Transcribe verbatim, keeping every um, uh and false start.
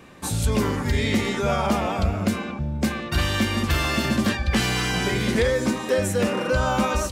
Su vida. Mi gente se rasga